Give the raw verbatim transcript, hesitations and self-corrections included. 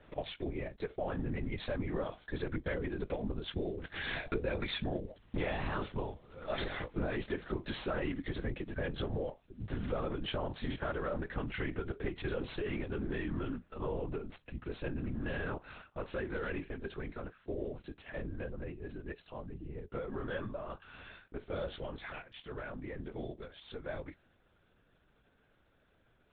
possible yet to find them in your semi-rough, because they'll be buried at the bottom of the sward, but they'll be small. Yeah, how small? That is difficult to say, because I think it depends on what development chances you've had around the country, but the pictures I'm seeing at the moment, or that people are sending me now, I'd say they're anything between kind of four to ten millimetres at this time of year. But remember, the first ones hatched around the end of August, so they'll be